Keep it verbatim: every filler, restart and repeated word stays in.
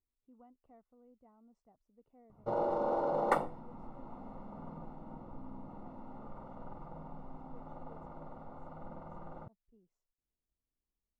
He went carefully down the steps of the caravan. Of peace.